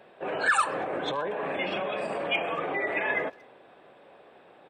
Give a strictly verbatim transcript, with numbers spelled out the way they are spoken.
Sorry? Can you show us?